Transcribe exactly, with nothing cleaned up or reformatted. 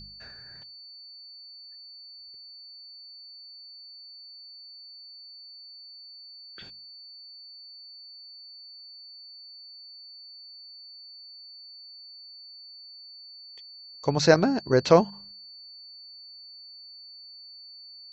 ¿Cómo se llama? ¿Reto?